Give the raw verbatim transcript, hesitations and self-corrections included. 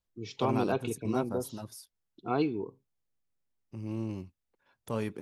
مش طعم تمنع الاكل نفس كمان النفس بس. نفسه. ايوه. امم طيب